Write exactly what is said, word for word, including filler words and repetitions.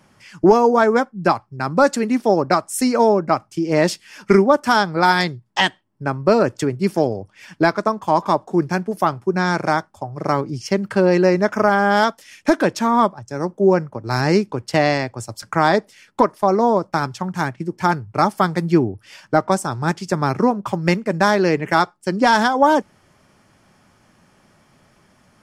ดับเบิลยู ดับเบิลยู ดับเบิลยู ดอท นัมเบอร์ ยี่สิบสี่ ดอท ซี โอ ดอท ที เอช หรือว่าทาง ไลน์ แอท นัมเบอร์ ยี่สิบสี่ แล้วก็ต้องขอขอบคุณท่านผู้ฟังผู้น่ารักของเราอีกเช่นเคยเลยนะครับถ้าเกิดชอบอาจจะรบกวนกดไลค์กดแชร์กด Subscribe กด Follow ตามช่องทางที่ทุกท่านรับฟังกันอยู่แล้วก็สามารถที่จะมาร่วมคอมเมนต์กันได้เลยนะครับสัญญาฮะว่า